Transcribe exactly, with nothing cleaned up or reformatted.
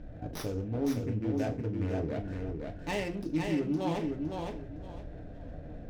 So the more you can do that, the merrier. And if you're not,